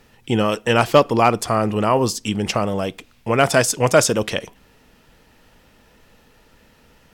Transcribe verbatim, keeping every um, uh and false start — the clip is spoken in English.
You know, and I felt a lot of times when I was even trying to like, when I, once I said, okay,